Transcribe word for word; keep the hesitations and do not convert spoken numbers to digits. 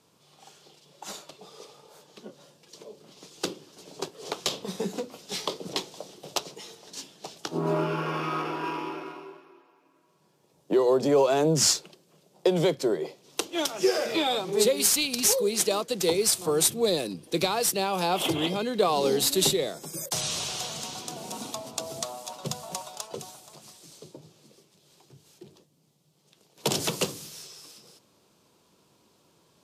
Your ordeal ends in victory. Yeah. Yeah. J C squeezed out the day's first win. The guys now have three hundred dollars to share.